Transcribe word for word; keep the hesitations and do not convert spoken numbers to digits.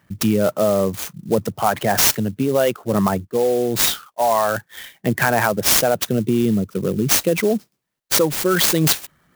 idea of what the podcast is going to be like, what are my goals are, and kind of how the setup's going to be and like the release schedule. So first things